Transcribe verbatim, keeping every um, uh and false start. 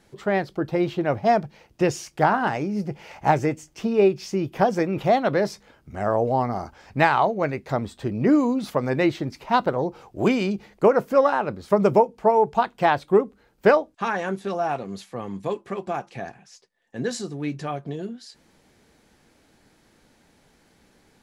Transportation of hemp disguised as its T H C cousin, cannabis, marijuana. Now, when it comes to news from the nation's capital, we go to Phil Adams from the Vote Pro podcast group. Phil? Hi, I'm Phil Adams from Vote Pro Podcast, and this is the Weed Talk News.